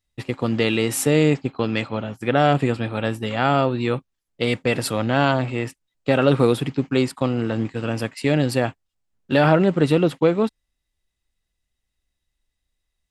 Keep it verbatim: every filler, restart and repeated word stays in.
Es que con D L Cs, que con mejoras gráficas, mejoras de audio, eh, personajes, que ahora los juegos free to play con las microtransacciones, o sea, le bajaron el precio de los juegos